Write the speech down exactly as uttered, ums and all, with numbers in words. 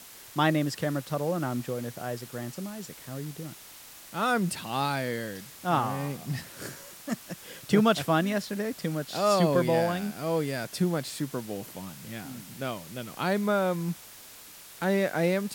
My name is Cameron Tuttle, and I'm joined with Isaac Ransom. Isaac, how are you doing? I'm tired. Oh. Right? Too much fun yesterday? Too much oh, Super Bowling? Yeah. Oh, yeah. Too much Super Bowl fun. Yeah. Mm. No, no, no. I'm, um, I, I am